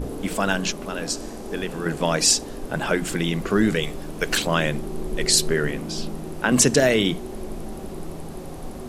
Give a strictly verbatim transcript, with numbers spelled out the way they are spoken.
you financial planners deliver advice and hopefully improving the client experience. And today,